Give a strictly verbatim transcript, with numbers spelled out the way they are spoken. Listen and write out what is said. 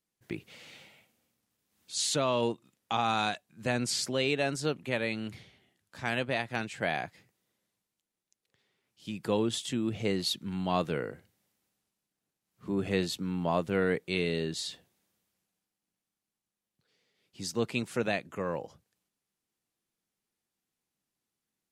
So uh, then Slade ends up getting kind of back on track. He goes to his mother, who his mother is... He's looking for that girl.